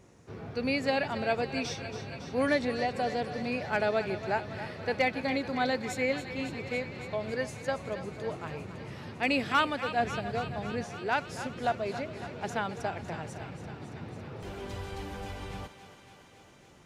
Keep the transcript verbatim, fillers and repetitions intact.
तुम्ही जर अमरावती पूर्ण जिल्ह्याचा जर तुम्ही आढावा घेतला तर त्या ठिकाणी तुम्हाला दिसेल की इथे काँग्रेसचं प्रभुत्व आहे आणि हा मतदारसंघ काँग्रेसलाच सुटला पाहिजे असा आमचा अट्टहास आहे.